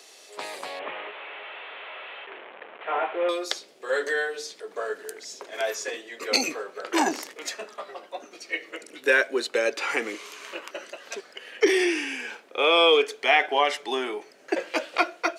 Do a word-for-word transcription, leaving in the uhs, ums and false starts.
Tacos, burgers, or burgers? And I say you go for burgers. That was bad timing. Oh, it's Backwash Blue.